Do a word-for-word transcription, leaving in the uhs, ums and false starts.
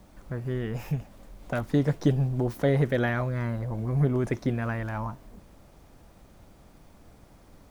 ไม่พี่แต่พี่ก็กินบุฟเฟ่ต์ไปแล้วไงผมก็ไม่รู้จะกินอะไรแล้วอ่ะ